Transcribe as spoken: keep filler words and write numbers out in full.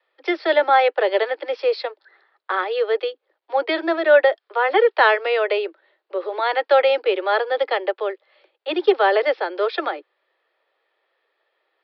ഊർജ്ജസ്വലമായ പ്രകടനത്തിന് ശേഷം ആ യുവതി മുതിർന്നവരോട് വളരെ താഴ്മയോടെയും ബഹുമാനത്തോടെയും പെരുമാറുന്നത് കണ്ടപ്പോൾ എനിക്ക് വളരെ സന്തോഷമായി.